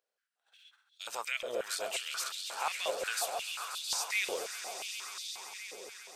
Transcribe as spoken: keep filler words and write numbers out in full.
I thought that one was interesting. How about this one? Steeler.